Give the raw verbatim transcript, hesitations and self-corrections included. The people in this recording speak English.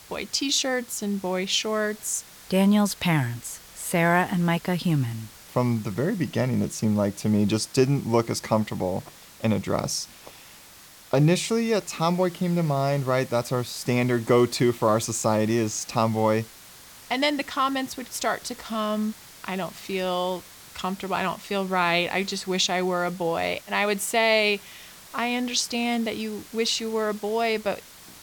boy t-shirts and boy shorts. Daniel's parents, Sarah and Micah Human. From the very beginning, it seemed like to me, just didn't look as comfortable in a dress. Initially, a tomboy came to mind, right? That's our standard go-to for our society is tomboy. And then the comments would start to come, I don't feel comfortable, I don't feel right, I just wish I were a boy. And I would say, I understand that you wish you were a boy, but